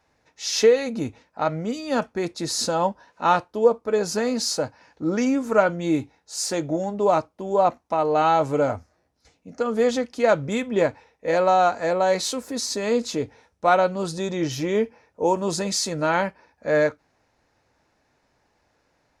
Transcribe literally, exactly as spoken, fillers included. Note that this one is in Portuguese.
Chegue a minha petição à tua presença, livra-me segundo a tua palavra. Então veja que a Bíblia ela, ela é suficiente para nos dirigir ou nos ensinar é,